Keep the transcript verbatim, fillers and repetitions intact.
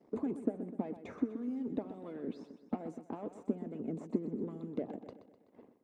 point seven five trillion dollars is outstanding in student loan debt.